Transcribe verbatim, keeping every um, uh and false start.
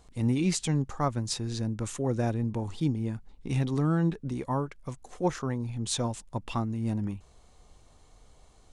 In the eastern provinces, and before that in Bohemia, he had learned the art of quartering himself upon the enemy.